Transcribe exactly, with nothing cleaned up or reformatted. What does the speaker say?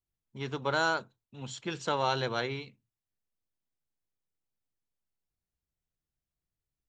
ये तो बड़ा मुश्किल सवाल है भाई।